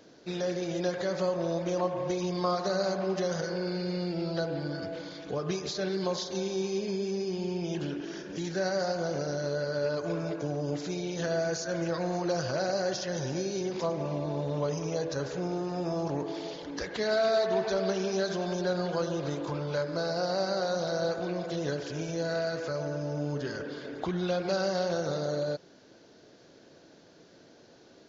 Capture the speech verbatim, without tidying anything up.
الذين كفروا بربهم عذاب جهنم وبئس المصير إذا ألقوا فيها سمعوا لها شهيقا وهي تفور تكاد تميز من الغيظ كلما ألقي فيها فوج كلما